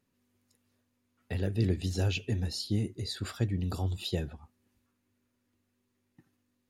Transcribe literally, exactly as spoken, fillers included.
Elle avait le visage émacié et souffrait d'une grande fièvre.